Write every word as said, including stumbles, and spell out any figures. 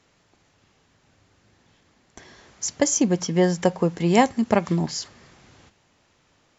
спасибо тебе за такой приятный прогноз